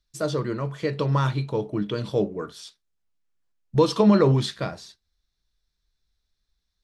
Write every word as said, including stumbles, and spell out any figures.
sobre un objeto mágico oculto en Hogwarts. ¿Vos cómo lo buscas?